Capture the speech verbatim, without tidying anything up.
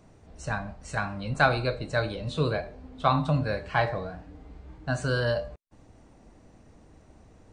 想想营造一个比较严肃的、庄重的开头了，但是